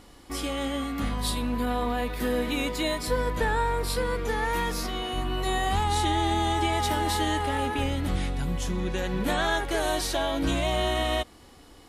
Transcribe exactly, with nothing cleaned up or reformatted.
天幸好还可以坚持当时的信念，世界尝试改变当初的那个少年。